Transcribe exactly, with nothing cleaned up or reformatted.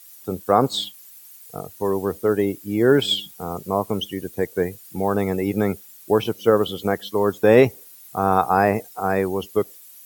in France uh, for over thirty years. Uh, Malcolm's due to take the morning and evening worship services next Lord's Day. Uh, I I was booked